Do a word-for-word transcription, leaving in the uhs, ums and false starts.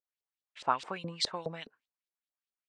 fagforeningsformand